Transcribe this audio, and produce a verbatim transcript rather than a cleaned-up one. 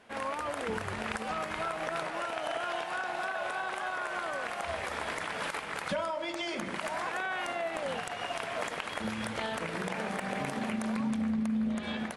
Ciao amici!